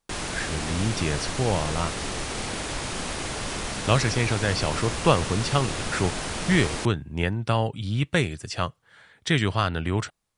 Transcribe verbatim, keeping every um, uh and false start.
是理解错了。老舍先生在小说《断魂枪》里说：“月棍年刀一辈子枪。”这句话呢流传